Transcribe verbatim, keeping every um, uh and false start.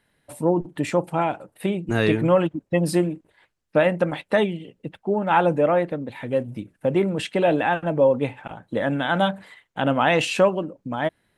المفروض تشوفها في ايوه. تكنولوجي بتنزل، فانت محتاج تكون على درايه بالحاجات دي. فدي المشكله اللي انا بواجهها، لان انا انا معايا الشغل، معايا